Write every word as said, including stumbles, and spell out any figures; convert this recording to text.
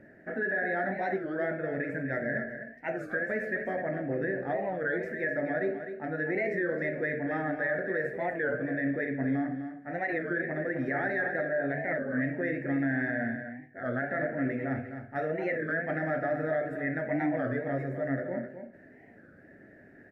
அடுத்தது வேறு யாரும் பாதிக்கக்கூடாதுன்ற ஒரு ரீசனுக்காக அது ஸ்டெப் பை ஸ்டெப்பாக பண்ணும்போது அவங்க அவங்க ரைட்ஸுக்கு ஏற்ற மாதிரி அந்த வில்லேஜில் வந்து என்கொயரி பண்ணலாம், அந்த இடத்துடைய ஸ்பாட்டில் எடுத்துன்னு வந்து என்கொயரி பண்ணலாம். அந்த மாதிரி என்கொயரி பண்ணும்போது யார் யாருக்கு அந்த லெட்டர் அனுப்பணும், என்கொயரிக்கான லெட்டர் அனுப்பணும் இல்லைங்களா, அது வந்து ஏற்கனவே பண்ண மாதிரி தாசில்தார் ஆஃபீஸில் என்ன பண்ணாங்களோ அதே ப்ராசஸ் தான் நடக்கும்.